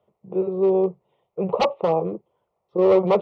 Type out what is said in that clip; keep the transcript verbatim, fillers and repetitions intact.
so im Kopf haben. So manchmal